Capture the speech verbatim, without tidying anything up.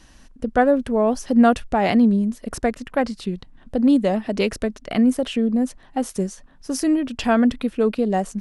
The brother of dwarfs had not by any means expected gratitude, but neither had he expected any such rudeness as this, so soon he determined to give Loki a lesson.